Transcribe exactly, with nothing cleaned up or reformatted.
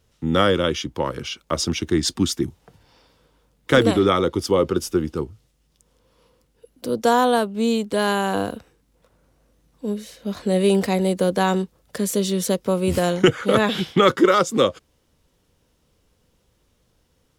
Najrajši poješ. A sem še kaj izpustil? Kaj bi ne. dodala kot svojo predstavitev? Dodala bi, da... Oh, ne vem, kaj naj dodam, ker ste že vse povedali. Ja. No, krasno.